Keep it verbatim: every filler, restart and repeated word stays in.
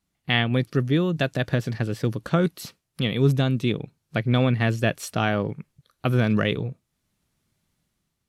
And when it's revealed that that person has a silver coat, you know, it was done deal. Like, no one has that style other than Rail.